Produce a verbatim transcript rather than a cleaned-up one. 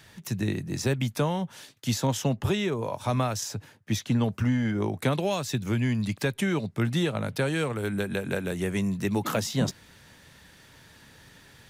Des, des habitants qui s'en sont pris au Hamas, puisqu'ils n'ont plus aucun droit. C'est devenu une dictature, on peut le dire, à l'intérieur. Il y avait une démocratie